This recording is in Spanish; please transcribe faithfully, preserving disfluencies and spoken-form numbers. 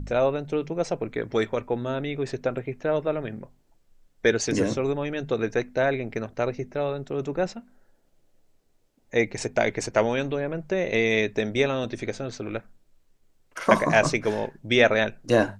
registrados dentro de tu casa, porque podéis jugar con más amigos y si están registrados da lo mismo. Pero si el Ya. sensor de movimiento detecta a alguien que no está registrado dentro de tu casa, eh, que se está, que se está moviendo obviamente, eh, te envía la notificación al celular. Acá- Así como vía real. Ya.